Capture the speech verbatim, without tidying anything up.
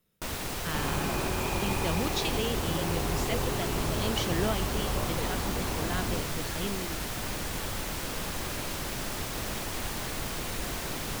ההזדהות שלי היא מבוססת על דברים שלא הייתי בהכרח יכולה בחיים